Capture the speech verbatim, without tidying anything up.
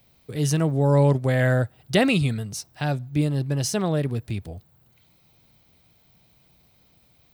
is in a world where demi-humans have been, been assimilated with people.